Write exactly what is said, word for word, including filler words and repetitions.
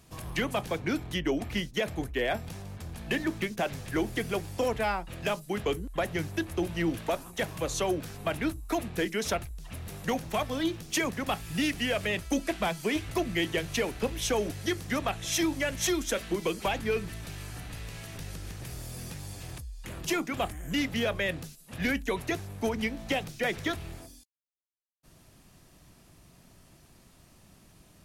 Rửa mặt bằng nước chỉ đủ khi da còn trẻ. Đến lúc trưởng thành, lỗ chân lông to ra, làm bụi bẩn, bã nhờn tích tụ nhiều, bám chặt và sâu mà nước không thể rửa sạch. Đột phá mới, gel rửa mặt Nivea Men, cuộc cách mạng với công nghệ dạng gel thấm sâu, giúp rửa mặt siêu nhanh, siêu sạch bụi bẩn bã nhờn. Gel rửa mặt Nivea Men, lựa chọn chất của những chàng trai chất.